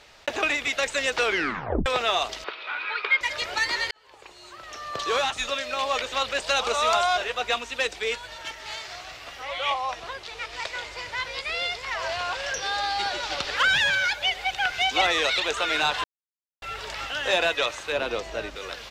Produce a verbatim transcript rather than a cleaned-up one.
To líbí, tak se mě to líbí. Ono. Pojďte taky, pane vedoucí. Jo, já si zlomím nohu a kdo se vás bez stará, prosím vás. Tady pak já musím být fit. No jo, to bude samý náš. To je radost, to je radost tady tohle.